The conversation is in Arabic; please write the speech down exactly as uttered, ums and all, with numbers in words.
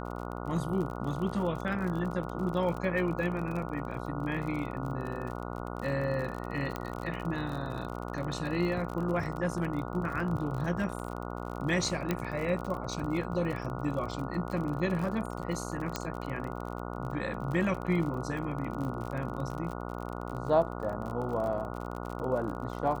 مظبوط مظبوط هو فعلا اللي انت بتقوله ده واقعي، ودايما انا بيبقى في دماغي ان آه، آه، احنا كبشرية كل واحد لازم أن يكون عنده هدف ماشي عليه في حياته عشان يقدر يحدده، عشان انت من غير هدف تحس نفسك يعني ب- بلا قيمة زي ما بيقولوا. فاهم قصدي؟ بالظبط. يعني هو هو الشخص